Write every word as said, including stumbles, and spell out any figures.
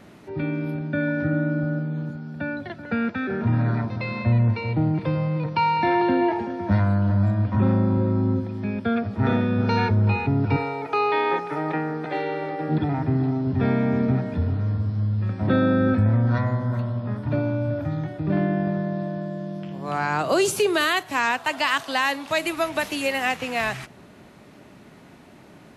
Wow. Uy, si Matt ha, taga-Aklan. Pwede bang batiin ang ating... Uh,